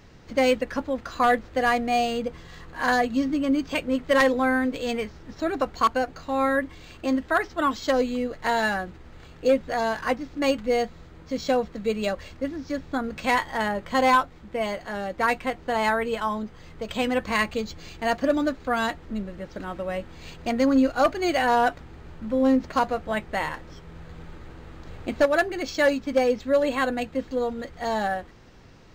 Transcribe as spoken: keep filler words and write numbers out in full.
today, the couple of cards that I made uh, using a new technique that I learned, and it's sort of a pop-up card. And the first one I'll show you uh, is, uh, I just made this to show off the video. This is just some cat, uh, cutouts, that uh, die cuts that I already owned that came in a package, and I put them on the front. Let me move this one out of the way. And then when you open it up, balloons pop up like that. And so what I'm going to show you today is really how to make this little uh,